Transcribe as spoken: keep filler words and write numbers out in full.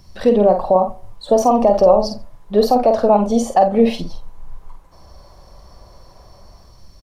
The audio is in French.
près de la Croix, soixante-quatorze, deux cent quatre-vingt-dix à Bluffy.